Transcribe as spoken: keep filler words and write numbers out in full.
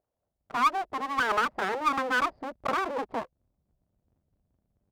காதல் திருவிழால சாமி அலங்காரம் சூப்பரா இருந்துச்சு.